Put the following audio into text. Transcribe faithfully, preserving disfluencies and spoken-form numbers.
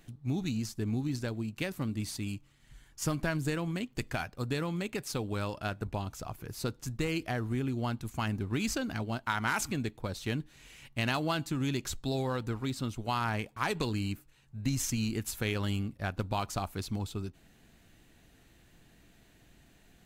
movies, the movies that we get from D C, sometimes they don't make the cut, or they don't make it so well at the box office. So today I really want to find the reason. I want, I'm asking the question, and I want to really explore the reasons why I believe D C it's failing at the box office most of the time.